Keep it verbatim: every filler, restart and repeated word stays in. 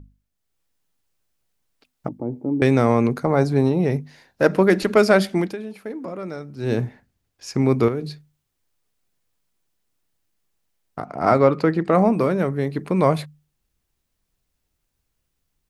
Rapaz, também não, eu nunca mais vi ninguém. É porque, tipo, assim, acho que muita gente foi embora, né? De... Se mudou. De... A- Agora eu tô aqui pra Rondônia, eu vim aqui pro norte.